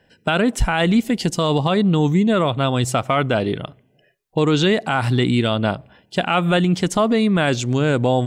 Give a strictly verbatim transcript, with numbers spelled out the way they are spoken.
برای تألیف کتاب‌های نوین راهنمای سفر در ایران. پروژه اهل ایرانم که اولین کتاب این مجموعه با